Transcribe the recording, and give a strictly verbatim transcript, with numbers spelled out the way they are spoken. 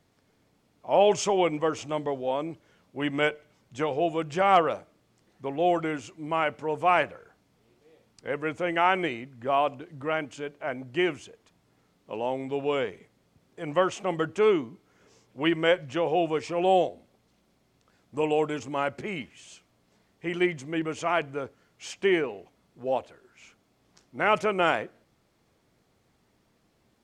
Also in verse number one, we met Jehovah Jireh. The Lord is my provider. Everything I need, God grants it and gives it along the way. In verse number two, we met Jehovah Shalom. The Lord is my peace. He leads me beside the still waters. Now tonight,